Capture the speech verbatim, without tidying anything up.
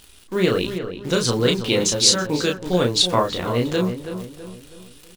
Really, those Olympians have certain good points far down in them.